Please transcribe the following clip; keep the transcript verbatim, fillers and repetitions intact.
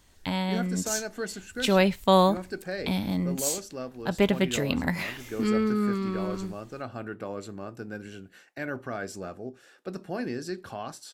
and you have to sign up for a subscription. Joyful, you have to pay. And the lowest level is a bit of a dreamer. A it goes mm. up to fifty dollars a month and one hundred dollars a month, and then there's an enterprise level. But the point is, it costs